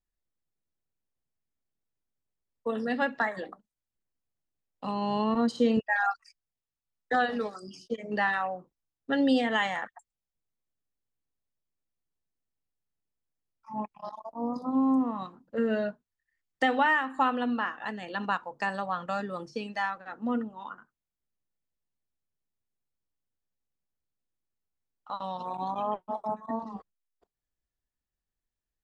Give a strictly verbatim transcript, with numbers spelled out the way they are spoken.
คุณไม่ค่อยไปเหรออ๋อเชียงดาวดอยหลวงเชียงดาวมันมีอะไรอ่ะอ๋อเออแต่ว่าความลำบากอันไหนลำบากกว่ากันระหว่างดอยหลวงเชียงดาวกับม่อนเงาะอะอ๋อ